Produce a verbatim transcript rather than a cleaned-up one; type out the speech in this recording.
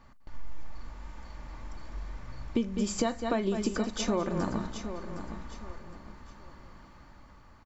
пятьдесят политиков черного.